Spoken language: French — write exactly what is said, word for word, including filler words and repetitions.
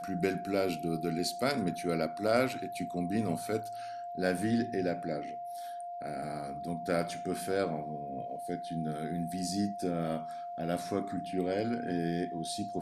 plus belles plages de, de l'Espagne, mais tu as la plage et tu combines en fait la ville et la plage. Euh, donc t'as, tu peux faire en, en fait une, une visite euh, à la fois culturelle et aussi professionnelle.